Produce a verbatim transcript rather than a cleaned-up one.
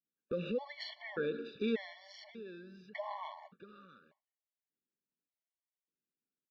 The Holy Spirit is, is God. God.